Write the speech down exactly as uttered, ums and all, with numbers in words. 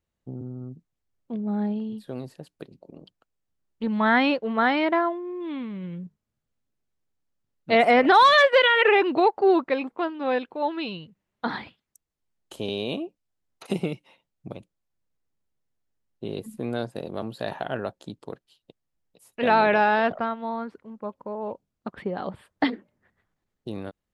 Mm, Umai. Son esas preguntas. Umai, Umai era un... No Eh, eh, no, sé. ese era de Rengoku, que él cuando él come. Ay, ¿Qué? Bueno, este no sé, vamos a dejarlo aquí porque está la muy verdad elaborado. estamos un poco oxidados. Y no